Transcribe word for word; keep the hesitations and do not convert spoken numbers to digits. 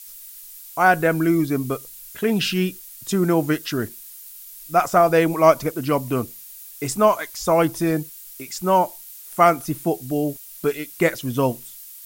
I had them losing, but clean sheet, two nil victory. That's how they like to get the job done. It's not exciting. It's not fancy football, but it gets results.